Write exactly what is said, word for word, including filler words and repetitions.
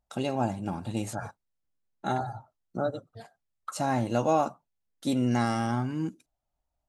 เขาเรียกว่าอะไรหนอนทะเลสาบอ่าแล้วก็ใช่แล้วก็กินน้ำ